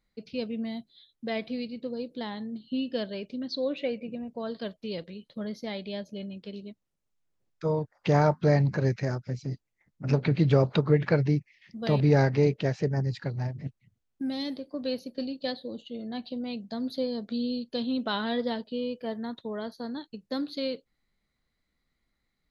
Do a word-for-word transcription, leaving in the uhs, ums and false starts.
थी अभी मैं बैठी हुई थी तो वही प्लान ही कर रही थी। मैं सोच रही थी कि मैं कॉल करती अभी थोड़े से आइडियाज लेने के लिए। तो क्या प्लान करे थे आप ऐसे? मतलब क्योंकि जॉब तो क्विट कर दी, तो वही, अभी आगे कैसे मैनेज करना है फिर? मैं देखो बेसिकली क्या सोच रही हूँ ना कि मैं एकदम से अभी कहीं बाहर जाके करना थोड़ा सा ना एकदम से